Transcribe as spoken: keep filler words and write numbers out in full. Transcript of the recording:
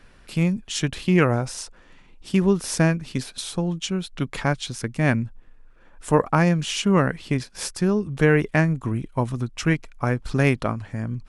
king should hear us, he will send his soldiers to catch us again, for I am sure he is still very angry over the trick I played on him.